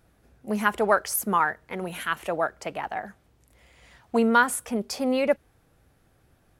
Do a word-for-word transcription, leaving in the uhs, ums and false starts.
We have to work smart, and we have to work together. We must continue to